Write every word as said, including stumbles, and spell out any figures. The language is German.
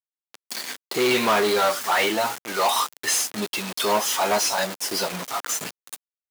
Der ehemalige Weiler Loch ist mit dem Dorf Fallersheim zusammengewachsen.